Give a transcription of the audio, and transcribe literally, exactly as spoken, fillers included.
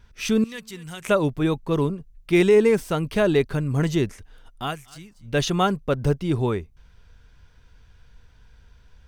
शून्य चिन्हाचा उपयोग करून केलेले संख्यालेखन म्हणजेच आजची दशमान पद्धती होय.